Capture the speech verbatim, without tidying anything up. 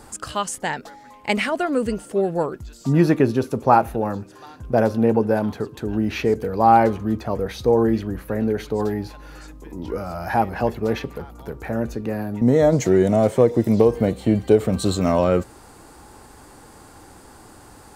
cost them and how they're moving forward. Music is just a platform that has enabled them to, to reshape their lives, retell their stories, reframe their stories, uh, have a healthy relationship with, with their parents again. Me and Drew, you know, I feel like we can both make huge differences in our lives.